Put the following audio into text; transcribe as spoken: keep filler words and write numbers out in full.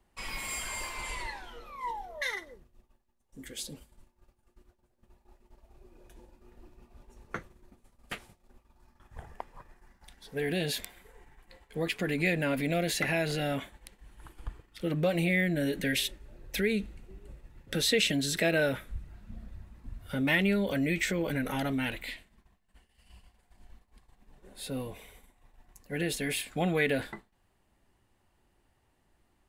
Interesting. So there it is. It works pretty good. Now, if you notice, it has a little button here, and there's three positions. It's got a, a manual, a neutral, and an automatic. So there it is. There's one way to